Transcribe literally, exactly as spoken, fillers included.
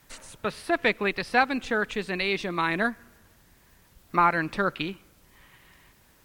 specifically to seven churches in Asia Minor, modern Turkey,